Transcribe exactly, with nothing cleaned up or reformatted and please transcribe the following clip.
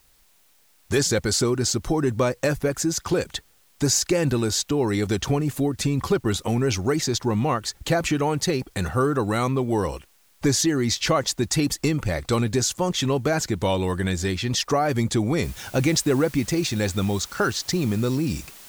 This episode is supported by F X's Clipped, the scandalous story of the twenty fourteen Clippers owner's racist remarks captured on tape and heard around the world. The series charts the tape's impact on a dysfunctional basketball organization striving to win against their reputation as the most cursed team in the league.